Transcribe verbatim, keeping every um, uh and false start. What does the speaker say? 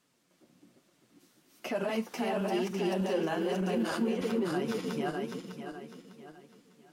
Cyrraedd Caerdydd i Dylan erbyn chwe deg naw.